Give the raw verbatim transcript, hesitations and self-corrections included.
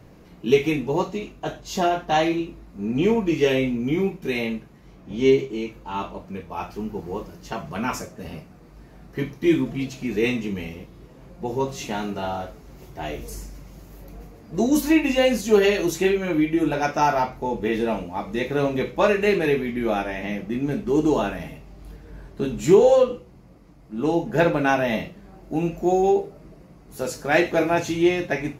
लेकिन बहुत ही अच्छा tile, new design, new trend, ये एक आप अपने बाथरूम को बहुत अच्छा बना सकते हैं। फिफ्टी रुपीज की रेंज में बहुत शानदार टाइल्स। दूसरी डिजाइन्स जो है उसके भी मैं वीडियो लगातार आपको भेज रहा हूं। आप देख रहे होंगे पर डे मेरे वीडियो आ रहे हैं, दिन में दो दो आ रहे हैं। तो जो लोग घर बना रहे हैं उनको सब्सक्राइब करना चाहिए ताकि